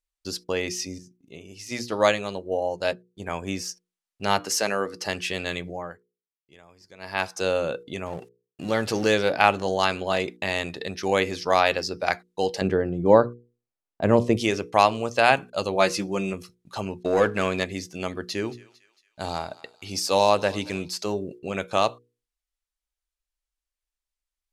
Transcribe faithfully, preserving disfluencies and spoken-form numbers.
his place. He's, he sees the writing on the wall that, you know, he's not the center of attention anymore. You know, he's going to have to, you know, learn to live out of the limelight and enjoy his ride as a backup goaltender in New York. I don't think he has a problem with that. Otherwise, he wouldn't have come aboard knowing that he's the number two. Uh, he saw that he can still win a cup.